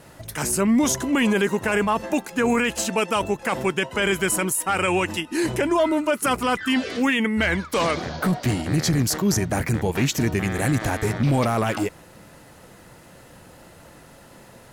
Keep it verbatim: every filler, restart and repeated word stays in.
Ca să musc mâinile cu care mă apuc de urechi și mă dau cu capul de pereți de să-mi sară ochii, că nu am învățat la timp Win Mentor. Copii, ne cerem scuze, dar când poveștile devin realitate, morala e